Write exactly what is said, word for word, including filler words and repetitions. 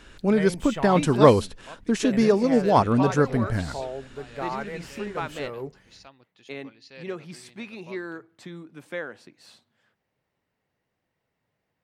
When it is put down to roast, there should be a little water in the dripping pan. And, you know, he's speaking here to the Pharisees.